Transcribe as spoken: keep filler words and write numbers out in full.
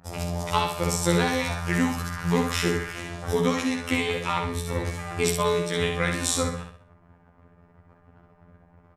Автор сценария Люк Брукшир, художник Келли Армстронг, исполнительный продюсер